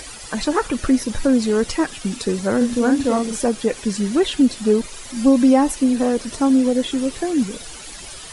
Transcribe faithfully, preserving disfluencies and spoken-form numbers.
I shall have to presuppose your attachment to her, and to enter on the subject as you wish me to do, will be asking her to tell me whether she returns it.